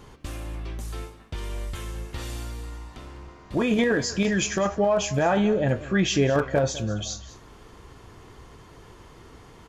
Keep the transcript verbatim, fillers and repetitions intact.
We here at Skeeter's Truck Wash value and appreciate our customers.